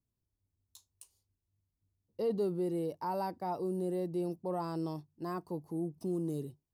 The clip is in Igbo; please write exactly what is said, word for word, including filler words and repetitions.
E dobere alaka unere dị mkpụrụ anọ n'akụkụ ukwu unere.